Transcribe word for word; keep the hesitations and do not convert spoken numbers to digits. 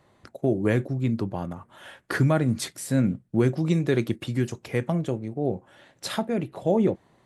고 외국인도 많아. 그 말인즉슨 외국인들에게 비교적 개방적이고 차별이 거의 없.